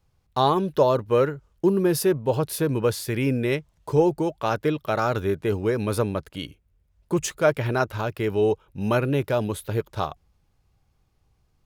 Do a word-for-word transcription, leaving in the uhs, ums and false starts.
عام طور پر، ان میں سے بہت سے مبصرین نے کھو کو قاتل قرار دیتے ہوئے مذمت کی، کچھ کا کہنا تھا کہ وہ مرنے کا مستحق تھا۔